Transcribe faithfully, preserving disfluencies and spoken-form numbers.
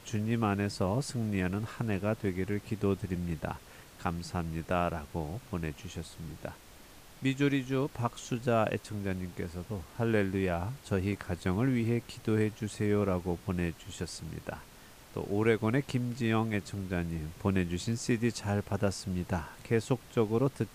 주님 안에서 승리하는 한 해가 되기를 기도드립니다. 감사합니다. 라고 보내주셨습니다. 미조리주 박수자 애청자님께서도 할렐루야, 저희 가정을 위해 기도해 주세요 라고 보내주셨습니다. 또 오레곤의 김지영 애청자님 보내주신 씨디 잘 받았습니다. 계속적으로 듣